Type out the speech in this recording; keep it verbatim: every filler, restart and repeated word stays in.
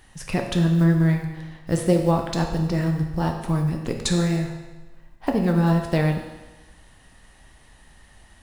as kept on murmuring as they walked up and down the platform at Victoria, having arrived there in